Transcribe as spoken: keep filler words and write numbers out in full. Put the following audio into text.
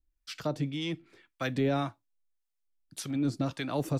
Strategie, bei der zumindest nach den Auffassungen